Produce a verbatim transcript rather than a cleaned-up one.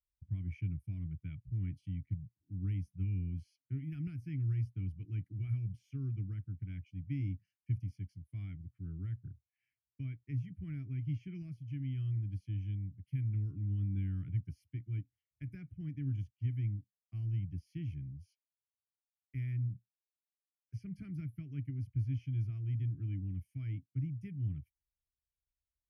probably shouldn't have fought him at that point. So you could erase those. You know, I'm not saying erase those, but like how absurd the record could actually be, fifty-six and five, the career record. But as you point out, like he should have lost to Jimmy Young in the decision. The Ken Norton won there. I think the spit, like at that point, they were just giving Ali decisions. And sometimes I felt like it was positioned as Ali didn't really want to fight, but he did want to fight.